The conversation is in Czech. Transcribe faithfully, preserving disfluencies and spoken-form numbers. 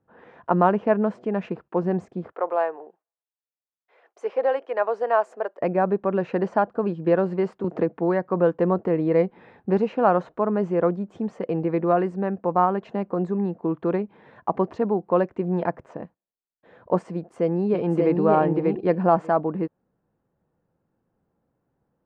a malichernosti našich pozemských problémů. Psychedeliky navozená smrt ega by podle šedesátkových věrozvěstů tripu, jako byl Timothy Leary, vyřešila rozpor mezi rodícím se individualismem poválečné konzumní kultury a potřebou kolektivní akce. Osvícení je individuální, jak hlásá buddhismus.